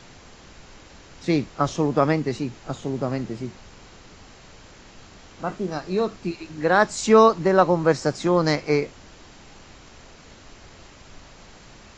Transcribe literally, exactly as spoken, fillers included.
Sì, assolutamente sì, assolutamente sì. Martina, io ti ringrazio della conversazione e